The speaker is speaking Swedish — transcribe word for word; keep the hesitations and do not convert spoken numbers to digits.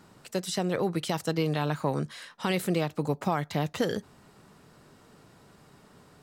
att du känner dig obekräftad i din relation, har ni funderat på att gå parterapi?